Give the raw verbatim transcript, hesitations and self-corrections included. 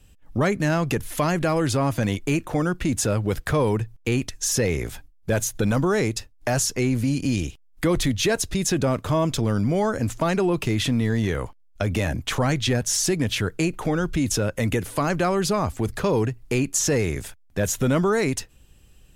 Right now, get five dollars off any eight-corner pizza with code eight save. That's the number eight, S A V E. Go to jets pizza dot com to learn more and find a location near you. Again, try Jet's signature eight-corner pizza and get five dollars off with code eight save. That's the number eight,